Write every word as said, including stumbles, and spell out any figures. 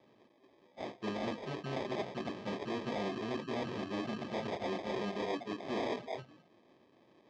Auf den Landkarten achtet die Französische Armee gern in wesentlicher Bestandteil unserer Kultur.